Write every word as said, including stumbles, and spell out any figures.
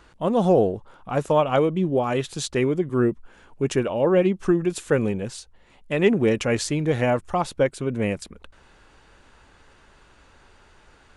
On the whole, I thought I would be wise to stay with a group which had already proved its friendliness, and in which I seemed to have prospects of advancement.